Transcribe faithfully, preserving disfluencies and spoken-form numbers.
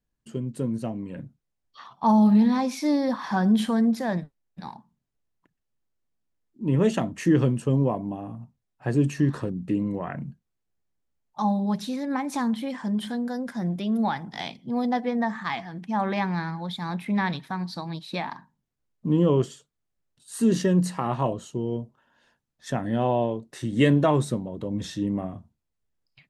村镇上面。哦，原来是恒春镇哦。你会想去恒春玩吗？还是去垦丁玩？哦，我其实蛮想去恒春跟垦丁玩的诶，因为那边的海很漂亮啊，我想要去那里放松一下。你有事事先查好说想要体验到什么东西吗？